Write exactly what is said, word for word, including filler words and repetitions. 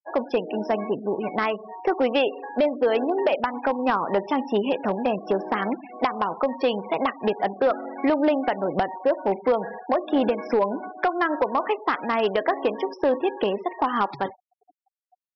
công trình kinh doanh dịch vụ hiện nay. Thưa quý vị, bên dưới những bệ ban công nhỏ được trang trí hệ thống đèn chiếu sáng, đảm bảo công trình sẽ đặc biệt ấn tượng, lung linh và nổi bật giữa phố phường mỗi khi đêm xuống. Công năng của mẫu khách sạn này được các kiến trúc sư thiết kế rất khoa học và